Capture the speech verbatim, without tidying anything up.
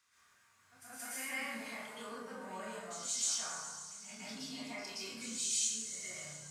A friend had told the boy about a shop, and he had taken sheep there.